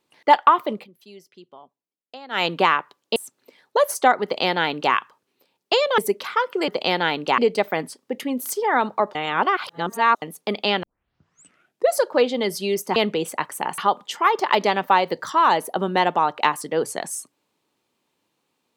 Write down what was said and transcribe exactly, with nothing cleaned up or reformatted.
that often confuse people. Anion gap. Let's start with the anion gap. Anion is to calculate the anion gap, the difference between serum or and anion. This equation is used to and base excess, help try to identify the cause of a metabolic acidosis.